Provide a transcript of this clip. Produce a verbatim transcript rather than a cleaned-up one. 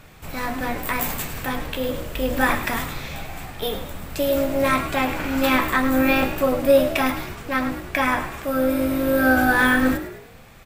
Saat pagi kibaka itinatagnya ang Republika ng Kapuloan.